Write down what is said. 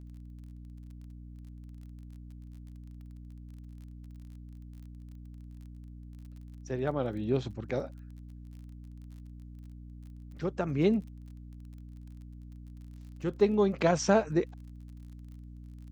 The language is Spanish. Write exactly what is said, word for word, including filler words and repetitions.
Sería maravilloso porque a yo también. Yo tengo en casa de